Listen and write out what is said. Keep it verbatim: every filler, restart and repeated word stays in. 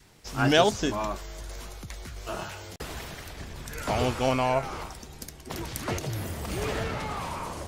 I melted. Phone's going off.